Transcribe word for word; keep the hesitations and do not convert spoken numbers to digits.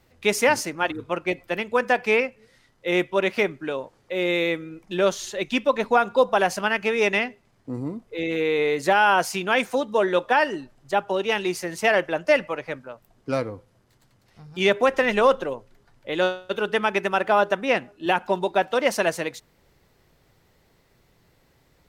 ¿Qué se hace, Mario? Porque ten en cuenta que, eh, por ejemplo, eh, los equipos que juegan Copa la semana que viene, uh-huh. eh, ya si no hay fútbol local, ya podrían licenciar al plantel, por ejemplo. Claro. Uh-huh. Y después tenés lo otro, el otro tema que te marcaba también, las convocatorias a la selección.